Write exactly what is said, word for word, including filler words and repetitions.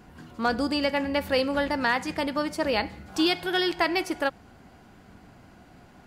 മധു നീലകണ്ഠന്റെ ഫ്രെയിമുകളുടെ magic അനുഭവിച്ചറിയാൻ തിയേറ്ററുകളിൽ തന്നെ ചിത്രം